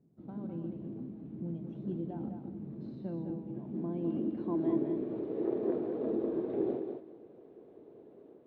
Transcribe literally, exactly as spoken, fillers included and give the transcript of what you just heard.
cloudy when it's heated up. So you know, my comment